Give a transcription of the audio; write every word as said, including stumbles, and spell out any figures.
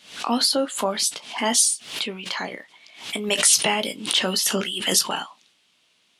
also forced Hess to retire, and Mcspadden chose to leave as well.